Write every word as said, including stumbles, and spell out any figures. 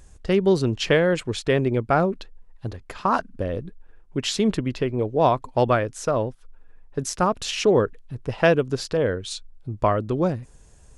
Tables and chairs were standing about, and a cot bed, which seemed to be taking a walk all by itself, had stopped short at the head of the stairs and barred the way.